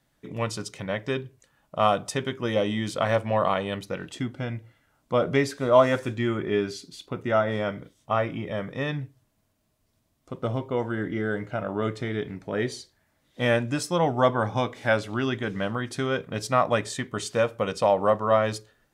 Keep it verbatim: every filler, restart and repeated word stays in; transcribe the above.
once it's connected. Uh, typically I use, I have more I E Ms that are two pin, but basically all you have to do is put the I E M, I E M in, put the hook over your ear and kind of rotate it in place. And this little rubber hook has really good memory to it. It's not like super stiff, but it's all rubberized.